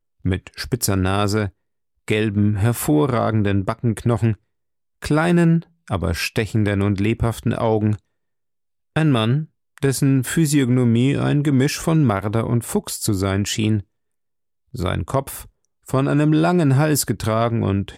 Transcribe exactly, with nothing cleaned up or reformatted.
mit spitzer Nase, gelben, hervorragenden Backenknochen, kleinen, aber stechenden und lebhaften Augen. Ein Mann, dessen Physiognomie ein Gemisch von Marder und Fuchs zu sein schien. Sein Kopf, von einem langen Hals getragen und